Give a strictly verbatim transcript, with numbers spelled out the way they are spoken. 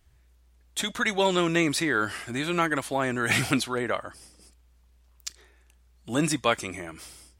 Two pretty well-known names here. These are not going to fly under anyone's radar. Lindsey Buckingham.